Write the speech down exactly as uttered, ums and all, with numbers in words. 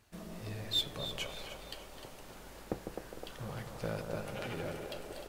Yes, a bunch of like that, that would be